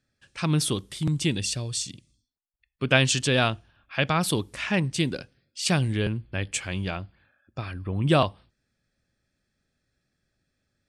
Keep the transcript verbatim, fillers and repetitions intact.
他们所听见的消息。不单是这样，还把所看见的向人来传扬，把荣耀